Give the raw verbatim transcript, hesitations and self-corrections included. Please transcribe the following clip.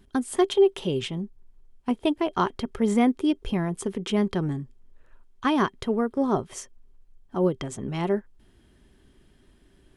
On such an occasion, I think I ought to present the appearance of a gentleman. I ought to wear gloves. Oh, it doesn't matter.